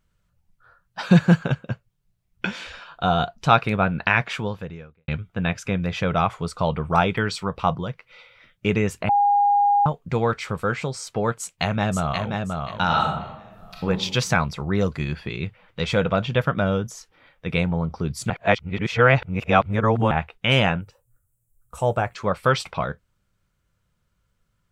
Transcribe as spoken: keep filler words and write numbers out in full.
uh, talking about an actual video game, the next game they showed off was called Riders Republic. It is an outdoor traversal sports M M O, M M O uh, which just sounds real goofy. They showed a bunch of different modes. The game will include snow and call back to our first part.